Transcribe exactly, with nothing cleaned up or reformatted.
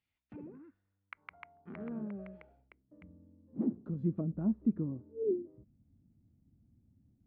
Così fantastico!